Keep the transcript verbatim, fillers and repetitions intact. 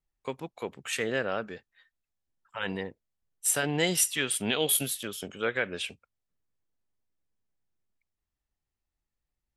Kopuk kopuk şeyler abi. Hani sen ne istiyorsun? Ne olsun istiyorsun güzel kardeşim?